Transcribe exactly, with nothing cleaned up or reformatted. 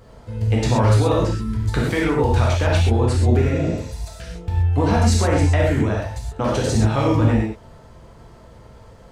In tomorrow's world, configurable touch dashboards will be a norm. We'll have displays everywhere, not just in the home and in